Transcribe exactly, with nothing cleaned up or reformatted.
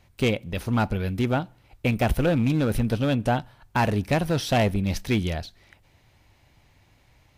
que, de forma preventiva, encarceló en mil novecientos noventa a Ricardo Sáez Inestrillas,